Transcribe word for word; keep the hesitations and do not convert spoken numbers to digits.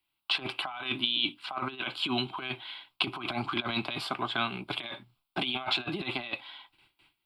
cercare di far vedere a chiunque che puoi tranquillamente esserlo, cioè, non, perché prima c'è da dire che